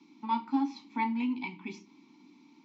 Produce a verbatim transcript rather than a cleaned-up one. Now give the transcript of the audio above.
Marcus, Franklin, and Chris.